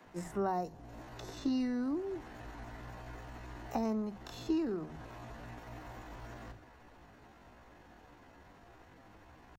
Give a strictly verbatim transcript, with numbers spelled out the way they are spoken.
is like Q and Q.